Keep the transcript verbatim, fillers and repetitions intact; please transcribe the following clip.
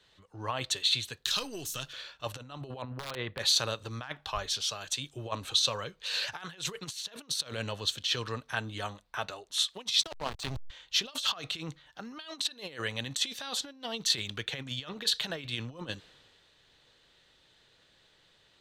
writer. She's the co-author of the number one Y A bestseller, The Magpie Society, One for Sorrow, and has written seven solo novels for children and young adults. When she's not writing, she loves hiking and mountaineering, and in two thousand nineteen became the youngest Canadian woman